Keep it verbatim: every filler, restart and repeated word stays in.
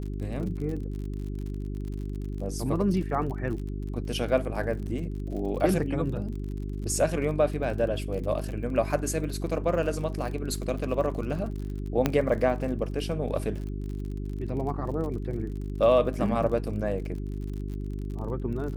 فاهم كده. بس طب ما ده فكنت نضيف يا عم وحلو. كنت شغال في الحاجات دي، واخر امتى اليوم الكلام ده؟ بقى بس اخر اليوم بقى في بهدله شويه. لو اخر اليوم لو حد سايب السكوتر بره، لازم اطلع اجيب السكوترات اللي بره كلها، واقوم جاي مرجعها تاني البارتيشن وقافلها. بيطلع معاك عربيه ولا بتعمل ايه؟ اه بيطلع معاه عربيه تمنايه كده. عربيه تمنيه؟